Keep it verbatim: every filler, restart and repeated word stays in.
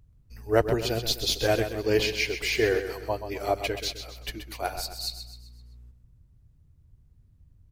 represents the static relationship shared among the objects of two classes.